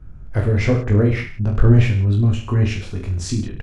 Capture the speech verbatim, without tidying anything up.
After a short duration, the permission was most graciously conceded.